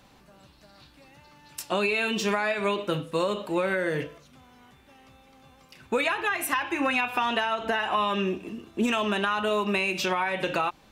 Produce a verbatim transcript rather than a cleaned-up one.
Oh yeah, when Jiraiya wrote the book, word. Were y'all guys happy when y'all found out that, um, you know, Minato made Jiraiya the god?